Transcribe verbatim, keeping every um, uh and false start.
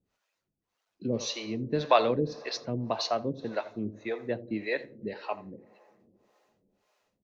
Los siguientes valores están basados en la función de acidez de Hammett.